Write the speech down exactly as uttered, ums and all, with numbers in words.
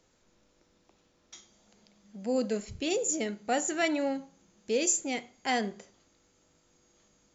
буду в пензе позвоню песня and